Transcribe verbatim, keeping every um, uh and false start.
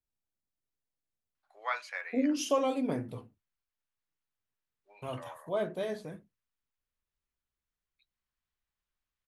¿Cuál sería? Un solo alimento. Un No, está solo. fuerte ese.